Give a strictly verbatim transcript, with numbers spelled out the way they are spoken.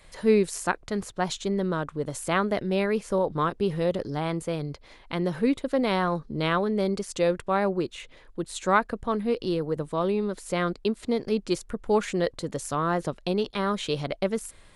hooves sucked and splashed in the mud with a sound that Mary thought might be heard at Land's End, and the hoot of an owl, now and then disturbed by a witch, would strike upon her ear with a volume of sound infinitely disproportionate to the size of any owl she had ever seen.